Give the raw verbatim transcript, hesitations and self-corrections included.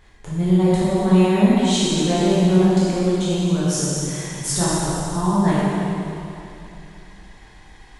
The minute I told my errand, she'd be ready and willing to go to Jane Wilson's and stop all night.